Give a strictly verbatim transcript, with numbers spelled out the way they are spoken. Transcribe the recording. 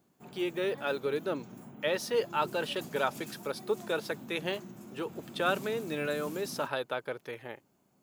किए गए एल्गोरिदम ऐसे आकर्षक ग्राफिक्स प्रस्तुत कर सकते हैं जो उपचार में निर्णयों में सहायता करते हैं।